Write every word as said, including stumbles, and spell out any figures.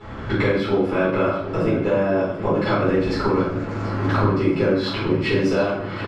The Ghost Warfare, but I think they're on the cover they just call it Call of Duty Ghost, which is uh,